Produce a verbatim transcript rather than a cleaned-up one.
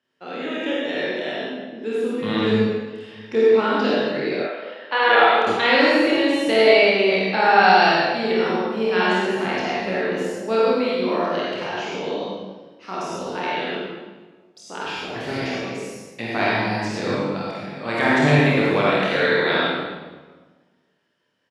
Oh, you'll get there again. This will be good good content for you. Um, I was gonna say, uh, you know, he has his high-tech thermos. What would be your, like, casual household item slash I feel like wardrobe choice? if I had to, okay, like, I'm trying to think of what I carry around.